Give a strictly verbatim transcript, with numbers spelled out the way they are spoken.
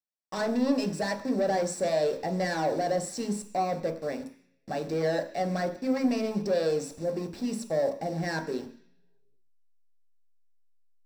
I mean exactly what I say, and now let us cease all bickering, my dear, and my few remaining days will be peaceful and happy.